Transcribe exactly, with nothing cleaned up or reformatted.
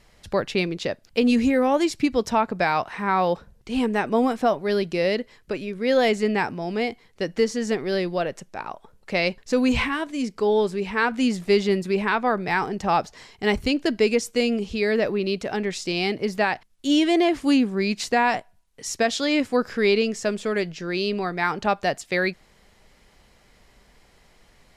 Sport Championship. And you hear all these people talk about how, damn, that moment felt really good, but you realize in that moment that this isn't really what it's about. Okay. So we have these goals, we have these visions, we have our mountaintops. And I think the biggest thing here that we need to understand is that even if we reach that, especially if we're creating some sort of dream or mountaintop that's very